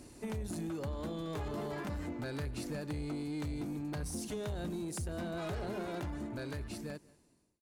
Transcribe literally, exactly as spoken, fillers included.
yüzü ah, meleklerin meskeni sen, melekler